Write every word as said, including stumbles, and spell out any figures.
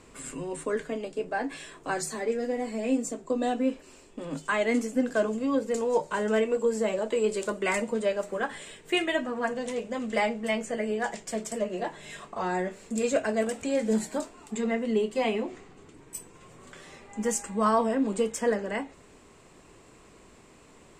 Fold करने के बाद। और साड़ी वगैरह है, इन सबको मैं अभी आयरन जिस दिन करूंगी उस दिन वो अलमारी में घुस जाएगा, तो ये जगह ब्लैंक हो जाएगा पूरा। फिर मेरा भगवान का घर एकदम ब्लैंक ब्लैंक सा लगेगा, अच्छा अच्छा लगेगा। और ये जो अगरबत्ती है दोस्तों जो मैं अभी लेके आई हूँ, जस्ट वाव है, मुझे अच्छा लग रहा है।